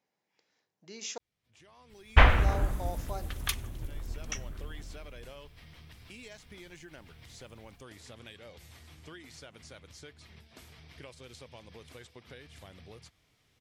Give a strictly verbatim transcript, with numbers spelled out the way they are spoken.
Di Sean now often. Today, seven one three, seven eight zero. E S P N is your number, seven one three, seven eight zero, three seven seven six. You can also hit us up on the Blitz Facebook page. Find the Blitz.